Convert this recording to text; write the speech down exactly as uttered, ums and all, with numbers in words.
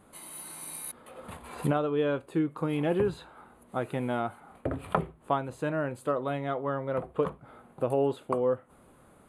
Now that we have two clean edges, I can uh, find the center and start laying out where I'm going to put the holes for